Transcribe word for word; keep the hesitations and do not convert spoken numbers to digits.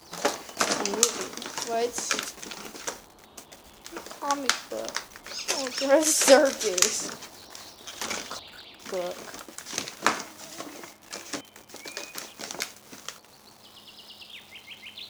我来吃 comic book. Oh, there's a circus book.